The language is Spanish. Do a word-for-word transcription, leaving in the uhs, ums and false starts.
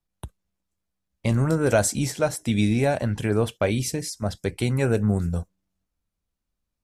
En una de las islas dividida entre dos países más pequeña del mundo.